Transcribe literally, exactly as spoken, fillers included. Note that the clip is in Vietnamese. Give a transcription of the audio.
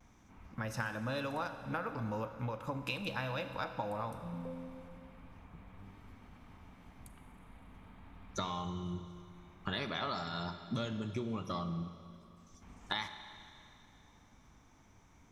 Mày xài là mê luôn á, nó rất là mượt, mượt không kém gì iOS của Apple đâu. Còn hồi nãy bảo là bên bên Trung là còn à